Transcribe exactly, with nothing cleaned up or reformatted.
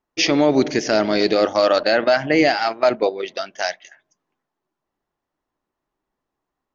شما بود که سرمایه‌دارها را در وهله اول با وجدان تر کرد.